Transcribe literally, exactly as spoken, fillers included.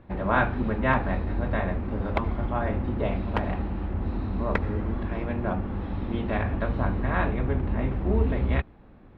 แต่ว่าคือมันยากแหละเข้าใจแหละคือเราต้องค่อยๆชี้แจงเข้าไปแหละเพราะแบบคือไทยมันแบบมีแต่ตำสั่งหน้าอะไรเงี้ยเป็นไทยฟู้ดอะไรเงี้ย